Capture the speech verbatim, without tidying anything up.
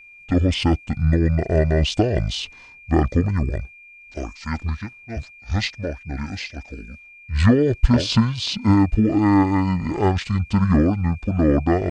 jag har sett någon annanstans. Välkommen Johan. Tack så jättemycket. Ja, höstmarknad i Östra Kongo. Ja, precis. Ja. Eh, på eh, Ernst Interiör nu på lördag.